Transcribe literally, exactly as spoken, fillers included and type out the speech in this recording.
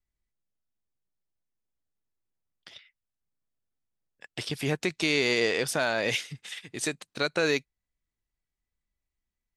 Es que fíjate que, o sea, se trata de